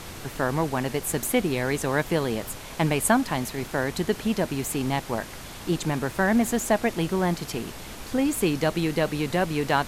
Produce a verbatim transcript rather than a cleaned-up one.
the firm or one of its subsidiaries or affiliates, and may sometimes refer to the P W C network. Each member firm is a separate legal entity. Please see w w w dot